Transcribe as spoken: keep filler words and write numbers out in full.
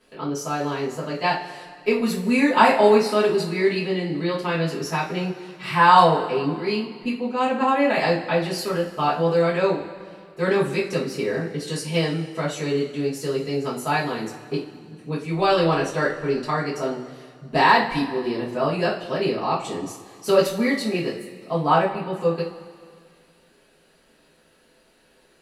on the sideline and stuff like that. It was weird. I always thought it was weird, even in real time as it was happening, how angry people got about it. I, I, I just sort of thought, well, there are no, there are no victims here. It's just him frustrated doing silly things on sidelines. It, if you really want to start putting targets on bad people in the N F L, you have plenty of options. So it's weird to me that a lot of people focus